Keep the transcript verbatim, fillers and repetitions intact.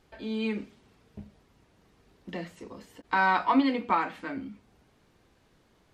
i desilo se. Uh, omiljeni parfem.